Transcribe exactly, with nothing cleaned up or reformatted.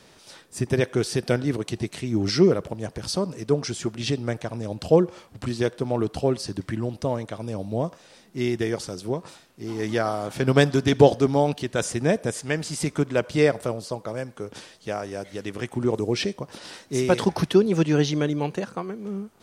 C'est-à-dire que c'est un livre qui est écrit au jeu, à la première personne, et donc je suis obligé de m'incarner en troll, ou plus exactement le troll, c'est depuis longtemps incarné en moi, et d'ailleurs ça se voit. Et il y a un phénomène de débordement qui est assez net, même si c'est que de la pierre, enfin on sent quand même qu'il y a, il y a, il y a des vraies coulures de rocher, quoi. Et c'est pas trop coûteux au niveau du régime alimentaire quand même ?